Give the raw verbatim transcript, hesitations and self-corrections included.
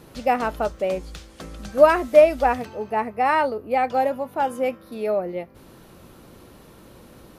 de garrafa pet. Guardei o, gar o gargalo e agora eu vou fazer aqui, olha.